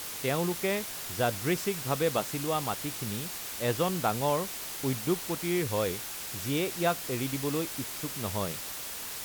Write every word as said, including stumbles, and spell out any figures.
তেওঁলোকে যাদৃচ্ছিকভাৱে বাছি লোৱা মাটিখিনি এজন ডাঙৰ উদ্যোগপতিৰ হয় যিয়ে ইয়াক এৰি দিবলৈ ইচ্ছুক নহয়।